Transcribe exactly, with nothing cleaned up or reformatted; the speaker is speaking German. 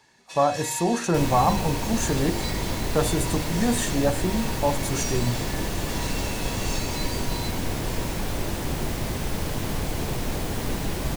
war es so schön warm und kuschelig, dass es Tobias schwerfiel, aufzustehen.